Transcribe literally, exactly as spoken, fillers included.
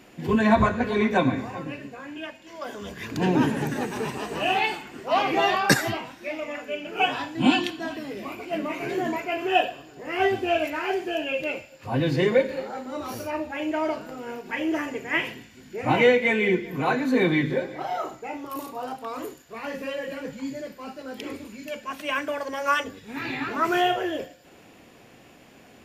पुन्हा ह्या बातम्या केली तर माहिती राजू साहेब ಹಾಗೆ ಕೇಳಿ ರಾಜು ಸಾಹೇಬ್ ಇತ್ತು ಮಾಮ ಬಾಳಪ್ಪ ರಾಜು ಸಾಹೇಬ್ ಗೀದೆ ಪತ್ತೆ ಮತ್ತೆ ಗೀದೆ ಪತ್ತೆ ಆಂಡ ಹೊಡೆದ ಮಗ ಮಾಮ